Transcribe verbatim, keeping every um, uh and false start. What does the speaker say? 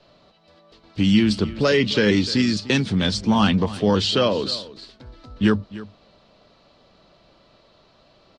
He used to play Jay-Z's infamous line before shows. You're